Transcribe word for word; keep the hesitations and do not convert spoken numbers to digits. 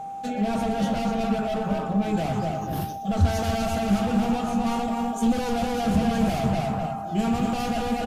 Nya semesta sebagai orang pemaida. Anak saya rasa habis habis semua semua orang yang pemaida. Nya mantap.